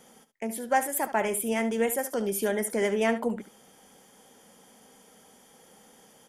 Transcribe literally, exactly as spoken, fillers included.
En sus bases aparecían diversas condiciones que debían cumplir.